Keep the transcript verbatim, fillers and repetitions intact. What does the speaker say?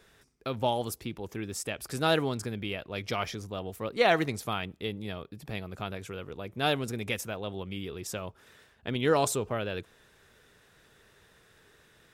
evolves people through the steps, because not everyone's going to be at like Josh's level for yeah everything's fine, and you know depending on the context or whatever, like not everyone's going to get to that level immediately. So I mean you're also a part of that.